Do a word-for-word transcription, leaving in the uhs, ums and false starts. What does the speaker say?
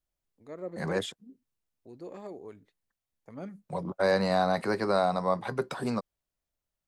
جرب يا باشا. الطريقة ودوقها وقول لي. تمام. والله يعني انا كده كده انا بحب الطحينه.